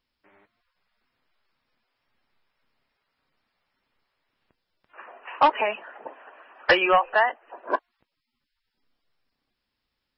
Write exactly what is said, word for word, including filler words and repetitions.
Okay. Are you all set?